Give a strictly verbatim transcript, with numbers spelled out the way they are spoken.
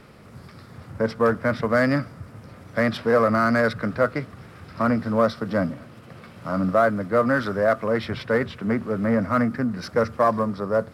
Pittsburgh, Pennsylvania, Paintsville and Inez, Kentucky, Huntington, West Virginia. I'm inviting the governors of the Appalachian states to meet with me in Huntington to discuss problems of that